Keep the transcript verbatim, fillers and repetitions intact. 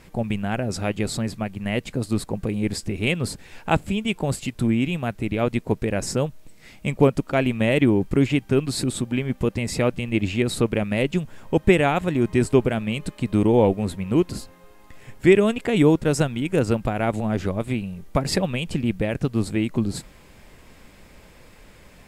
combinar as radiações magnéticas dos companheiros terrenos a fim de constituírem material de cooperação, enquanto Calimério, projetando seu sublime potencial de energia sobre a médium, operava-lhe o desdobramento que durou alguns minutos. Verônica e outras amigas amparavam a jovem, parcialmente liberta dos veículos